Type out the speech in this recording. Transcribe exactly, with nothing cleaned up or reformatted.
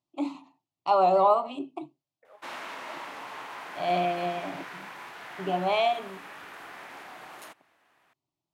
أو عرابي. آآ جماد.